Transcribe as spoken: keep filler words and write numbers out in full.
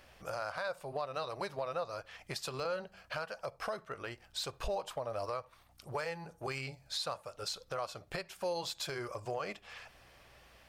uh, have for one another, with one another, is to learn how to appropriately support one another when we suffer. There's, there are some pitfalls to avoid.